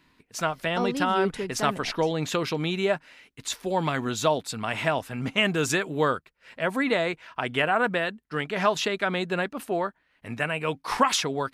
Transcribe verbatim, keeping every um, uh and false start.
It's not family time. It's not for scrolling social media. It's for my results and my health. And man, does it work. Every day, I get out of bed, drink a health shake I made the night before, and then I go crush a workout